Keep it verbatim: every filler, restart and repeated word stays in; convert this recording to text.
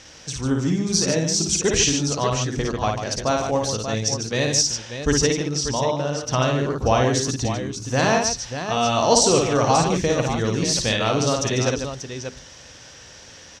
reviews and subscriptions on your favorite podcast platform. So thanks in advance for taking the small amount of time it requires to do that. Uh, also, if you're a hockey fan or if you're a Leafs fan, I was on today's episode.